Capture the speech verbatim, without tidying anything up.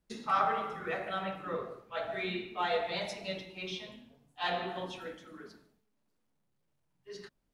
poverty through economic growth by, by advancing education, agriculture, and tourism. This